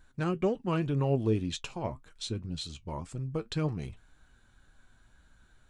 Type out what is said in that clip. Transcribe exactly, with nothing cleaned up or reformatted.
"Now, don't mind an old lady's talk," said Missus Boffin, "but tell me."